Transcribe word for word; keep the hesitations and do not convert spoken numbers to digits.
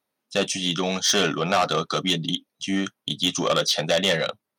在剧集中是伦纳德隔壁邻居以及主要的潜在恋人。